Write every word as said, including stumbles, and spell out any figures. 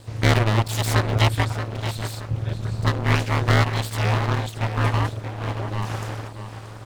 I don't know, it's just something different. It's just something different.